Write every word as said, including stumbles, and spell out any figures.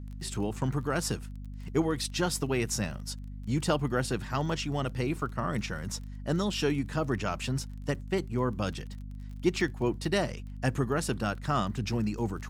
tool from Progressive. It works just the way it sounds. You tell Progressive how much you want to pay for car insurance, and they'll show you coverage options that fit your budget. Get your quote today at progressive dot com to join the over